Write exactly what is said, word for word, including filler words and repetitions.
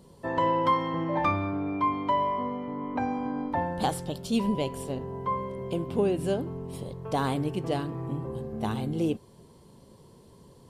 Perspektivenwechsel. Impulse für deine Gedanken und dein Leben.